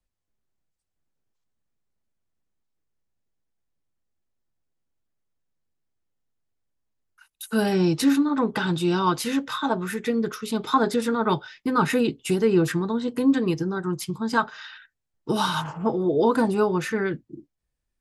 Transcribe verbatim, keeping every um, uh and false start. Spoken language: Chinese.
对，就是那种感觉啊。其实怕的不是真的出现，怕的就是那种你老是觉得有什么东西跟着你的那种情况下，哇，我我感觉我是。